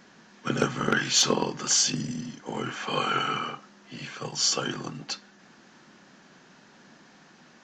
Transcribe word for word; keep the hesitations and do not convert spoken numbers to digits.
Whenever he saw the sea or fire, he fell silent.